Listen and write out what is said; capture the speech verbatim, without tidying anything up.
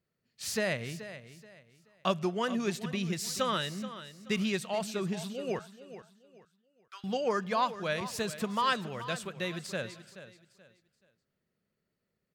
say of the one who is to be his son that he is also his Lord. The Lord, Yahweh, says to my Lord. That's what David says.